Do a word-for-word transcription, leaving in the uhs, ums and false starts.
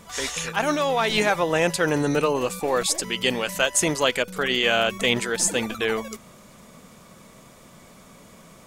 I don't know why you have a lantern in the middle of the forest to begin with. That seems like a pretty uh, dangerous thing to do.